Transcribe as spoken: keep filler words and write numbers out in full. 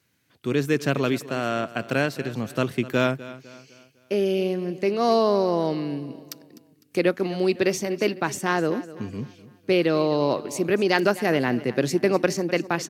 ¿Tú eres de echar la vista atrás? ¿Eres nostálgica? Eh, tengo, creo que muy presente el pasado, uh-huh. pero siempre mirando hacia adelante. Pero sí tengo presente el, pas-